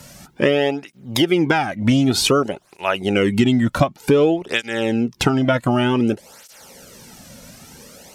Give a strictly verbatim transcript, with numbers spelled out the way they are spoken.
And giving back, being a servant, like, you know, getting your cup filled and then turning back around and then